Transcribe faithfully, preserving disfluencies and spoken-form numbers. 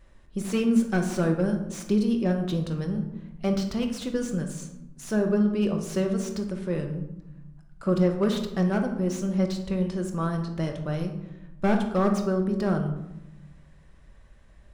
He seems a sober, steady young gentleman, and takes to business, so will be of service to the firm. Could have wished another person had turned his mind that way, but God's will be done.